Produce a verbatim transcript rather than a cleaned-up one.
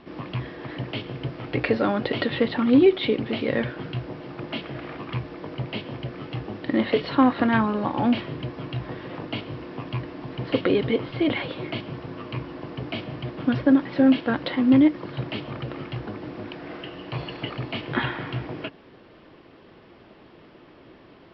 because I want it to fit on a YouTube video. And if it's half an hour long, it'll be a bit silly. What's the next one? About ten minutes.